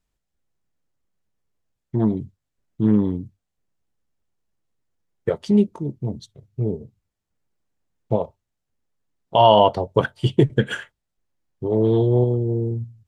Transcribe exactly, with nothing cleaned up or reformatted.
うん。うん。焼肉なんですか？うん。はい。ああ、たこ焼き。おー。